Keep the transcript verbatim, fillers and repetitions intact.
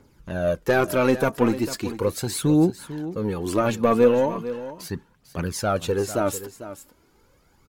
Teatralita politických procesů, to mě obzvlášť bavilo, asi padesát šedesát